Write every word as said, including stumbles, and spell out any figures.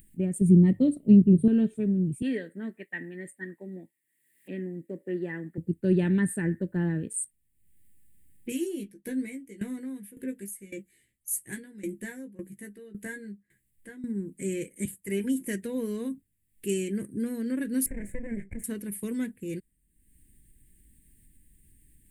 de asesinatos o incluso los feminicidios, ¿no? Que también están como en un tope ya un poquito ya más alto cada vez. Sí, totalmente. No, no, yo creo que se, se han aumentado porque está todo tan, tan eh, extremista todo que no, no, no, no se resuelven las cosas de otra forma que